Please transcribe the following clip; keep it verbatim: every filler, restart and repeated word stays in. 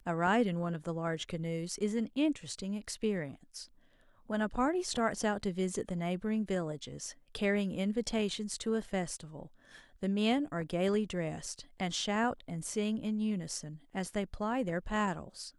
A ride in one of the large canoes is an interesting experience. When a party starts out to visit the neighboring villages, carrying invitations to a festival, the men are gaily dressed and shout and sing in unison as they ply their paddles.